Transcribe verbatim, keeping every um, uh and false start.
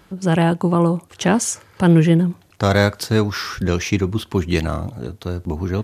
zareagovalo včas, pan Nužina? Ta reakce je už delší dobu zpožděná. To je bohužel